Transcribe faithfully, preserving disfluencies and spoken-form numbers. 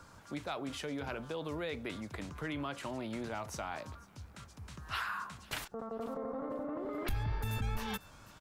we thought we'd show you how to build a rig that you can pretty much only use outside.